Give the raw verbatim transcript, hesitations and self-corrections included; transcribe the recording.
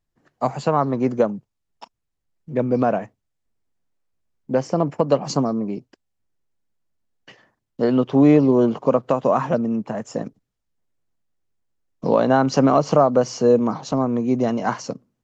او حسام عبد المجيد جنبه، جنب مرعي. بس انا بفضل حسام عبد المجيد لانه طويل والكرة بتاعته احلى من بتاعت سامي. هو أي نعم سامي اسرع، بس مع حسام عبد المجيد يعني احسن.